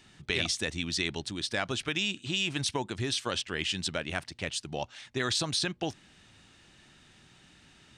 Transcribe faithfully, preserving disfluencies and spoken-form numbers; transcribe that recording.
base yeah. that he was able to establish. But he, he even spoke of his frustrations about you have to catch the ball. There are some simple